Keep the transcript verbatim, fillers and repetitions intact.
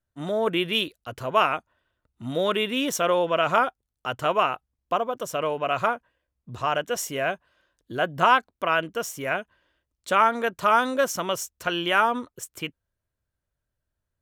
मोरिरी अथवा मोरिरीसरोवरः अथवा पर्वतसरोवरः भारतस्य लद्दाख्प्रान्तस्य चाङ्गथाङ्गसमस्थल्यां स्थितः।